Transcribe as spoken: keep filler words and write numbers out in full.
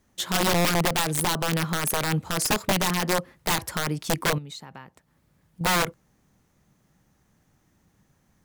های مانده بر زبان حاضران پاسخ می دهد و در تاریکی گم می شود. گرگ